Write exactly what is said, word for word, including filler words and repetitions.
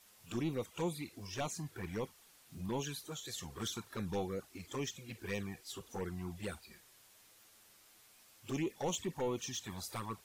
Дори в този ужасен период множества ще се обръщат към Бога и Той ще ги приеме с отворени обятия. Дори още повече ще възстават